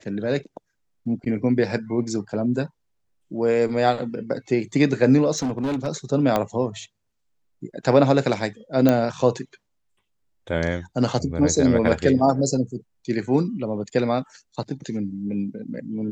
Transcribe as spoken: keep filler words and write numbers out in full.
خلي بالك، ممكن يكون بيحب ويجز والكلام ده، وما يع... ب- ب- ت- تيجي تغني له اصلا اغنيه لبهاء سلطان ما يعرفهاش. طب انا هقول لك على حاجه، انا خاطب، تمام. انا خطيبتي ربنا مثلا يتممك لما على بتكلم خير. معاها مثلا في التليفون، لما بتكلم معاها خطيبتي من من من